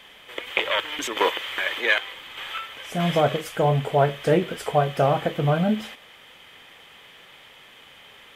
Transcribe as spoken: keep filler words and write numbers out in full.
Yeah. Sounds like it's gone quite deep. It's quite dark at the moment.